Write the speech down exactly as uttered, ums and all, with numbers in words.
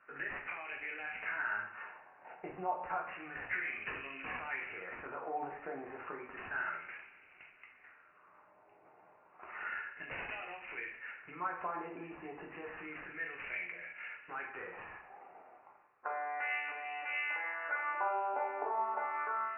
This part of your left hand is not touching the strings along the side here, so that all the strings are free to sound. And to start off with, you might find it easier to just use the middle finger, like this.